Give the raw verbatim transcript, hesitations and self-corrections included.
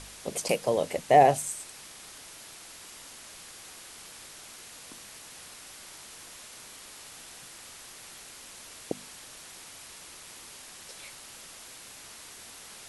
Let's take a look at this.